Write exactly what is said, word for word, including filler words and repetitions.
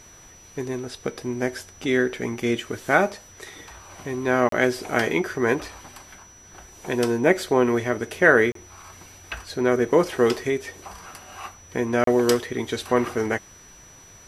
And then let's put the next gear to engage with that. And now as I increment, and then the next one we have the carry. So now they both rotate, and now we're rotating just one for the next.